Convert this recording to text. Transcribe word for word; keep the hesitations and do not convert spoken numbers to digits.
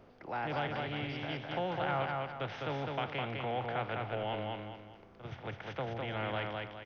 last like, like he, he pulls out the still fucking gore-covered horn. Like, still, you know, like, like